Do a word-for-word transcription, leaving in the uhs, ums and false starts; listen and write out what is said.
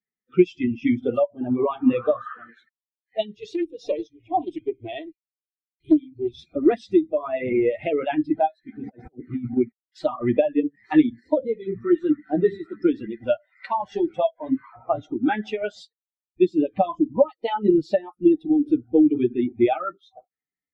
Christians used a lot when they were writing their Gospels. And Josephus says, John was a good man. He was arrested by Herod Antipas because they thought he would start a rebellion, and he put him in prison, and this is the prison. It was a castle top on a place called Manchurus. This is a castle right down in the south, near towards the border with the, the Arabs.